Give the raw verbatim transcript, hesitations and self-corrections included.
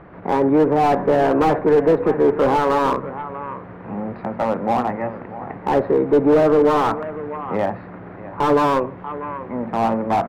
And you've had uh, muscular dystrophy for how long? Mm, since I was born, I guess. I see. Did you ever walk? Yes. How long? Until I was about